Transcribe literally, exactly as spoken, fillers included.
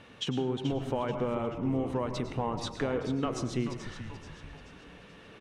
vegetables, more fibre, more variety of plants, go nuts and seeds.